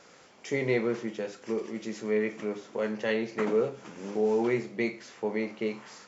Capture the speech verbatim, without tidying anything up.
three neighbours which are close which is very close one Chinese neighbour who always bakes for me cakes